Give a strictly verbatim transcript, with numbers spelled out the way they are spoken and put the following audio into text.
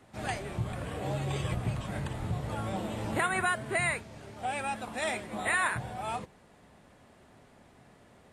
Tell me about the pig. Tell me about the pig. Yeah. Uh,